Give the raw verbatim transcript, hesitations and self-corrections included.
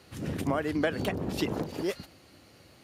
Martin better catch it. Yeah.